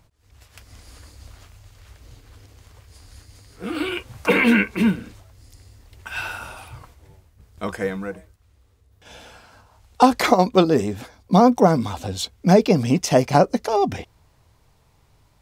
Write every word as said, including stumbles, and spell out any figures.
Okay, I'm ready. I can't believe my grandmother's making me take out the garbage.